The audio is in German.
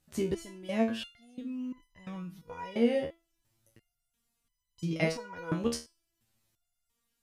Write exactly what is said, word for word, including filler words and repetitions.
hat sie ein bisschen mehr geschrieben, ähm, weil die Eltern meiner Mutter